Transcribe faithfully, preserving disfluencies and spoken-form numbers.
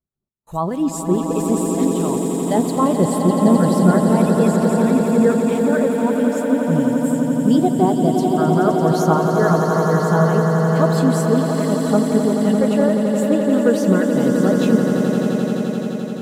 Quality sleep is essential. That's why the Sleep Number Smart Bed is designed for your ever-evolving sleep needs. Need a bed that's firmer or softer on either side? Helps you sleep at a comfortable temperature? Sleep Number Smart Bed lets you